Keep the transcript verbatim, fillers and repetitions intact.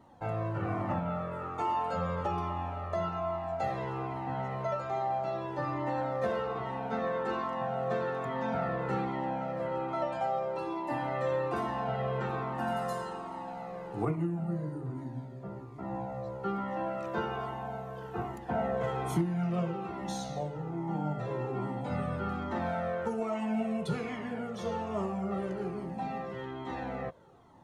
When you're weary, feeling small, when tears are red,